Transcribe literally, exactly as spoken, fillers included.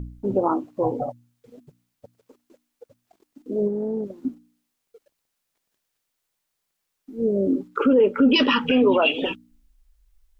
이게 많고. 음. 음, 그래. 그게 바뀐 것 같아.